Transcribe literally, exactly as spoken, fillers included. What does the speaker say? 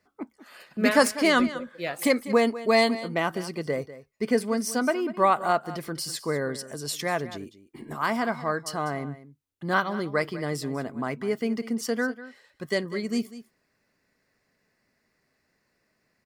Because Kim, Kim, yes. Kim, when when, when, when math is a good day. Because when somebody brought up the difference of squares as a strategy, I had a hard time not only recognizing when it might be a thing to consider, but then really